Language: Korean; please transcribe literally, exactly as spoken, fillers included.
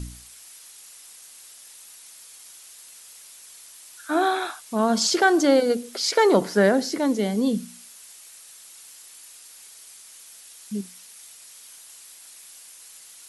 아, 시간제, 시간이 없어요? 시간 제한이? 네.